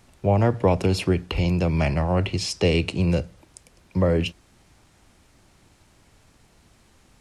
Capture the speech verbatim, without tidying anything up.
Warner Brothers retained a minority stake in the merged